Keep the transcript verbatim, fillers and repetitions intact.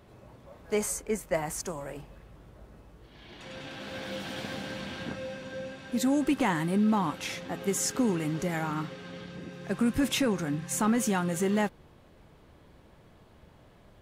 This is their story. It all began in March at this school in Deraa. A group of children, some as young as eleven,